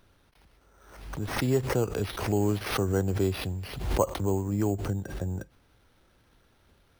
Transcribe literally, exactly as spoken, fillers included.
The theatre is closed for renovations, but will reopen in